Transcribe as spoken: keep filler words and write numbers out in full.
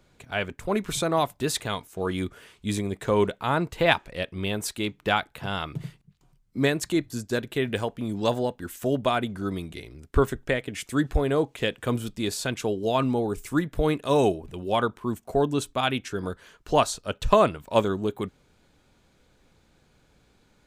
I have a twenty percent off discount for you using the code ONTAP at manscaped dot com. Manscaped is dedicated to helping you level up your full body grooming game. The Perfect Package three point oh kit comes with the Essential Lawnmower three point oh, the waterproof cordless body trimmer, plus a ton of other liquid